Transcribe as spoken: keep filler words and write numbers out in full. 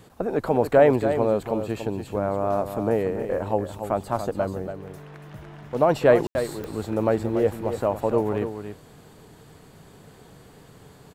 I think the Commonwealth Games is one of those competitions where, uh, for me, it, it holds fantastic memories. Well, ninety-eight was, was an amazing year for myself. I'd already